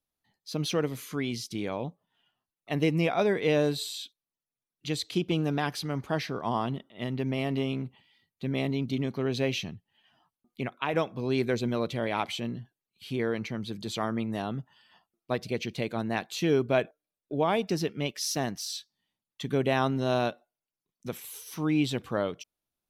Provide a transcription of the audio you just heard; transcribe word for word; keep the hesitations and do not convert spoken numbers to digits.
some sort of a freeze deal. And then the other is just keeping the maximum pressure on and demanding demanding denuclearization. You know, I don't believe there's a military option here in terms of disarming them. I'd like to get your take on that too. But why does it make sense to go down the the freeze approach?